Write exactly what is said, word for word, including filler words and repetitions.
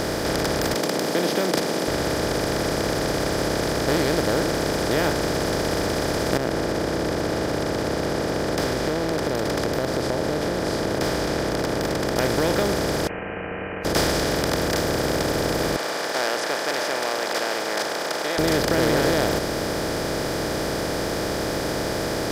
Finished him. Are you in the bird? Yeah. Alright. Can you kill him with a suppressed assault by chance? I broke him. Alright, let's go finish him while they get out of here. Yeah, I need his friend behind. Yeah.